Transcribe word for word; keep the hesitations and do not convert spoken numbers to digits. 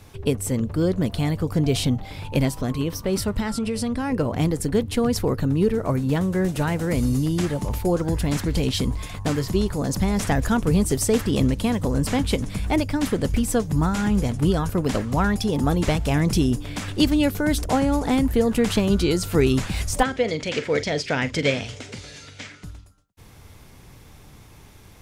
It's in good mechanical condition. It has plenty of space for passengers and cargo, and it's a good choice for a commuter or younger driver in need of affordable transportation. Now, this vehicle has passed our comprehensive safety and mechanical inspection, and it comes with the peace of mind that we offer with a warranty and money-back guarantee. Even your first oil and filter change is free. Stop in and take it for a test drive today.